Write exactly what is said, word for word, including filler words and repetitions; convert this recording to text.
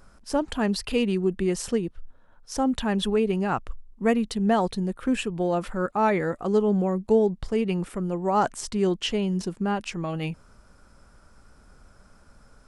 Sometimes Katy would be asleep, sometimes waiting up, ready to melt in the crucible of her ire a little more gold plating from the wrought steel chains of matrimony.